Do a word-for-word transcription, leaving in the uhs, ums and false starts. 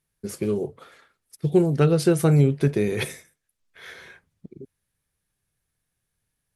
ですけど、そこの駄菓子屋さんに売ってて、